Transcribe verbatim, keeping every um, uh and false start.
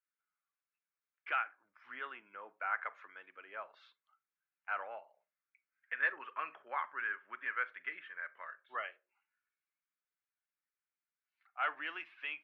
got really no backup from anybody else at all. And then it was uncooperative with the investigation at parts. Right. I really think